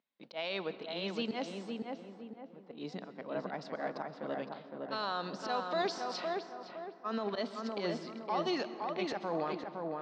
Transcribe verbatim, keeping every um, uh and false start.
Day with the Day easiness, with the easiness, with the easiness. Okay, whatever. I swear I talk for a living. Um, so first, so first on the list on the is list all these, all except for one, except for one.